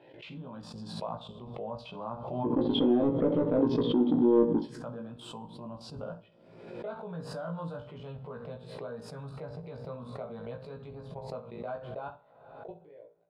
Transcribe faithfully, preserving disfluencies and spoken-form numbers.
tinham esses espaços do poste lá com a concessionária para tratar desse assunto do, desses cabeamentos soltos na nossa cidade. Para começarmos, acho que já é importante esclarecermos que essa questão dos cabeamentos é de responsabilidade da Copel.